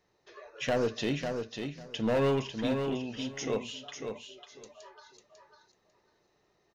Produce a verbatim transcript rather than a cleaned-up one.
Charity, charity, tomorrow's, tomorrow's trust, trust, trust.